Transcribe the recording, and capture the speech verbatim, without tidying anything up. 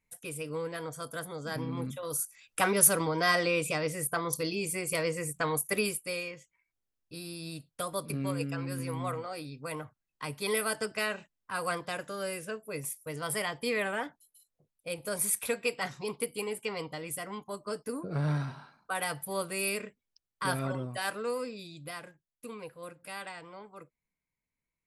que según a nosotras nos dan Ujú. muchos cambios hormonales y a veces estamos felices y a veces estamos tristes y todo tipo de cambios de humor, Mm. ¿no? Y bueno, ¿a quién le va a tocar aguantar todo eso? Pues, pues va a ser a ti, ¿verdad? Entonces creo que también te tienes que mentalizar un poco tú Ah, para poder claro. afrontarlo y dar tu mejor cara, ¿no? Por